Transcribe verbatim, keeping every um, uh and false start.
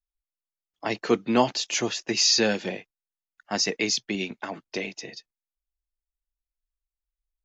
I could not trust this survey, as it is being outdated.